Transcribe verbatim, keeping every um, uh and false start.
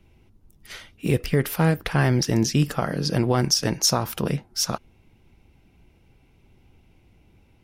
He appeared five times in Z-Cars and once in Softly, Softly.